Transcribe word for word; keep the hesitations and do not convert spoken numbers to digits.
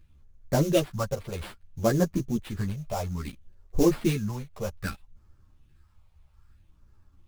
Tongue of butterflies, வண்ணத்தி பூச்சிகளின் தாய்மொழி. Jose லூய் குவெர்டா.